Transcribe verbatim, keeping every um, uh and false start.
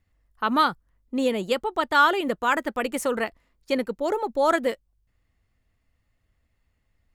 அம்மா, நீ என்ன எப்ப பாத்தாலும் இந்த பாடத்த படிக்க சொல்ற, எனக்கு பொறும போறது.